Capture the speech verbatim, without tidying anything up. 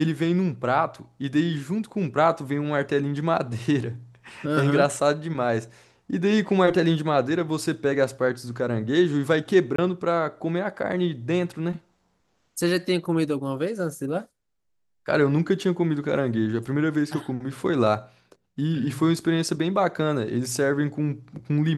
ele vem num prato, e daí junto com o prato vem um martelinho de madeira. É Aham. engraçado demais. E daí com o martelinho de madeira você pega as partes do caranguejo e vai quebrando pra comer a carne dentro, né? Você já tinha comido alguma vez antes de ir lá? Cara, eu nunca tinha comido caranguejo. A primeira vez que eu comi foi lá. E, e foi uma experiência bem bacana. Eles servem com, com